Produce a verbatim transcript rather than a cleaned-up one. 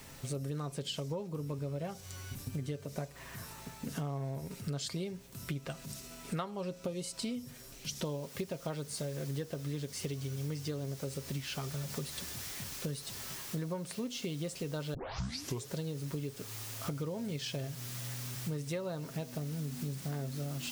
За двенадцать шагов, грубо говоря, где-то так, э, нашли Пита. Нам может повезти, что Пит окажется где-то ближе к середине. Мы сделаем это за три шага, допустим. То есть в любом случае, если даже страниц будет огромнейшая, мы сделаем это, ну, не знаю, за